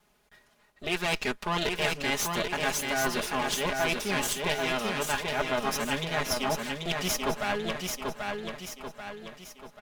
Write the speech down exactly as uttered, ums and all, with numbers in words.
L'évêque Paul Ernest Anastase Forget a été un supérieur remarquable dans sa nomination épiscopale.